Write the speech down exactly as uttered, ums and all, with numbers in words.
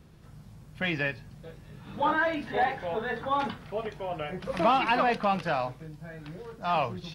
Freeze it. one eighty, X, for this one. forty-four now. Come on, anyway, Quantel. Oh,